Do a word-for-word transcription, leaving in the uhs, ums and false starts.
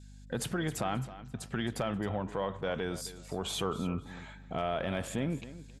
It's a pretty good time. It's a pretty good time to be a horned frog. That is for certain. Uh, and I think